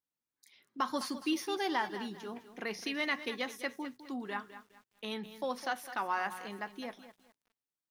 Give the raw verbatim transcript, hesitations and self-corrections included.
Bajo su piso de ladrillo reciben aquella sepultura en fosas cavadas en la tierra.